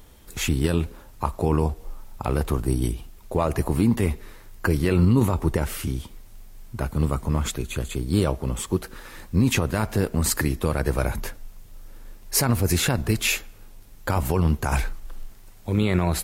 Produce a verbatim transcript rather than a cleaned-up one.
și El acolo alături de ei. Cu alte cuvinte, că El nu va putea fi, dacă nu va cunoaște ceea ce ei au cunoscut, niciodată un scriitor adevărat. S-a înfățișat, deci, ca voluntar. o mie nouă